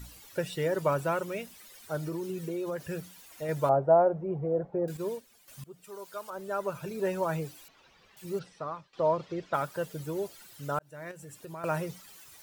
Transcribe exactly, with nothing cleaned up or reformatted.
त शेयर बाज़ार में अंदरूनी ॾे वठि ऐं बाज़ार जी हेर फेर जो बुछड़ो कमु अञा बि हली रहियो आहे। इहो साफ़ तौर ते ताक़त जो नाजाइज़ इस्तेमालु आहे।